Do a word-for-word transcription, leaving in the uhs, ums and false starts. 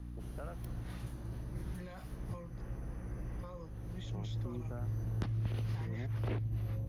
مشترك؟ لا برضه غلط، مش مشترك يعني